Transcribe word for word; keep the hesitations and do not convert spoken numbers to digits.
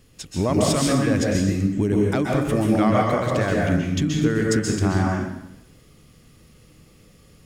Lump sum investing would have outperformed dollar cost averaging two-thirds of the time.